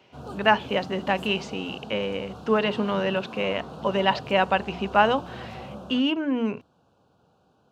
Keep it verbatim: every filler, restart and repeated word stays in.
Gracias desde aquí si eh, tú eres uno de los que o de las que ha participado. Y mm,